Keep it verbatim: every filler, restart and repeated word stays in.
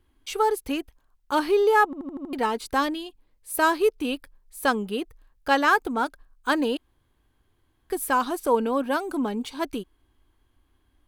ભુવનેશ્વર સ્થિત અહિલ્યા બાઈની રાજધાની સાહિત્યિક, સંગીત, કલાત્મક અને સાહસોનો રંગમંચ હતી.